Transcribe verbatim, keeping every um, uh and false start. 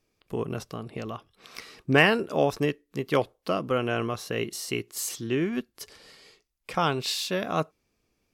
på nästan hela. Men avsnitt nittioåtta börjar närma sig sitt slut. Kanske att